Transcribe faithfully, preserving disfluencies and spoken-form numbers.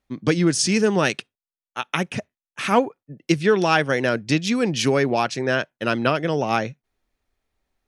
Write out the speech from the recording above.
but you would see them like, I, I how, if you're live right now, did you enjoy watching that? And I'm not going to lie.